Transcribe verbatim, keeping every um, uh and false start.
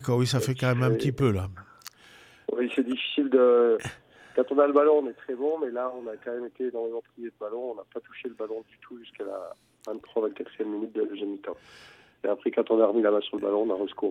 Oui, ça fait quand même un petit peu là. Oui, c'est difficile de... Quand on a le ballon, on est très bon, mais là, on a quand même été dans les entriers de ballon. On n'a pas touché le ballon du tout jusqu'à la vingt-trois vingt-quatrième minute de la deuxième mi-temps. Et après, quand on a remis la main sur le ballon, on a rescoré.